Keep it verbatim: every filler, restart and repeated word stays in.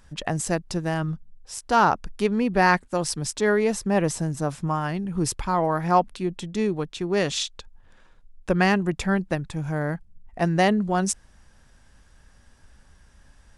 and said to them, "Stop, give me back those mysterious medicines of mine, whose power helped you to do what you wished." The man returned them to her, and then once